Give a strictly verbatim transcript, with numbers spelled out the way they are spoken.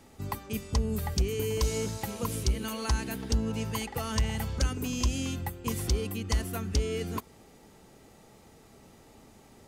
E por que você não larga tudo e vem correndo pra mim? E sei que dessa vez